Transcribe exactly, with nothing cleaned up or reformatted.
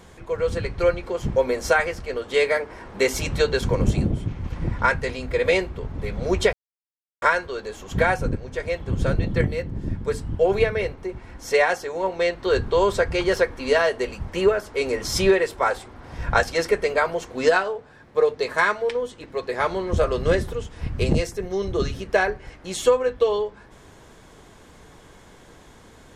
Correos electrónicos o mensajes que nos llegan de sitios desconocidos. Ante el incremento de mucha gente trabajando desde sus casas, de mucha gente usando internet, pues obviamente se hace un aumento de todas aquellas actividades delictivas en el ciberespacio. Así es que tengamos cuidado, protejámonos y protejámonos a los nuestros en este mundo digital y sobre todo